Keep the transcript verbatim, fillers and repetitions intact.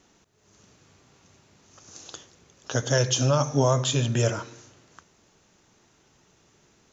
какая цена у акций сбера